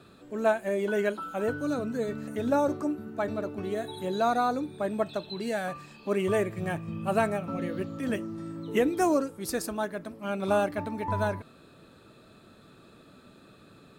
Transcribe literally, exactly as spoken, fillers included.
உள்ள இலைகள், அதே போல் வந்து எல்லாருக்கும் பயன்படக்கூடிய, எல்லாராலும் பயன்படுத்தக்கூடிய ஒரு இலை இருக்குங்க. அதாங்க நம்முடைய வெற்றிலை. எந்த ஒரு விசேஷமாக இருக்கட்டும், நல்லா இருக்கட்டும், கெட்டதாக இருக்கட்டும்,